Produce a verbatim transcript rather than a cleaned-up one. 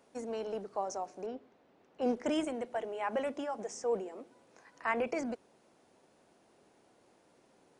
is mainly because of the increase in the permeability of the sodium, and it is